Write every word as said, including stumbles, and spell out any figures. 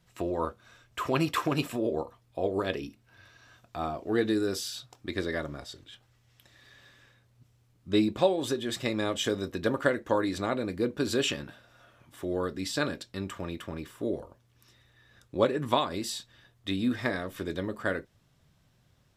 for twenty twenty-four already. Uh, we're going to do this because I got a message. The polls that just came out show that the Democratic Party is not in a good position for the Senate in twenty twenty-four. What advice do you have for the Democratic